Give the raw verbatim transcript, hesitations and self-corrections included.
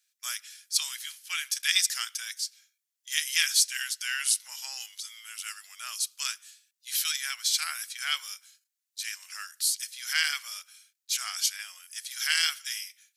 Like, so if you put in today's context, yeah, yes, there's there's Mahomes and there's everyone else, but you feel you have a shot if you have a Jalen Hurts, if you have a Josh Allen, if you have a